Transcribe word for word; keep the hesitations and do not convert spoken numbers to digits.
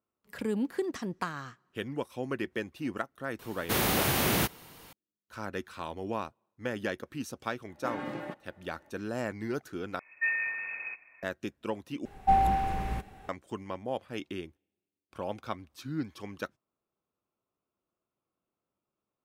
ครึ้มขึ้นทันตาเห็นว่าเขาไม่ได้เป็นที่รักใคร่เท่าไหร่ข้าได้ข่าวมาว่าแม่ใหญ่กับพี่สะใภ้ของเจ้าแทบอยากจะแล่เนื้อเถือหนักแต่ติดตรงที่อุปนำคุณมามอบให้เองพร้อมคำชื่นชมจาก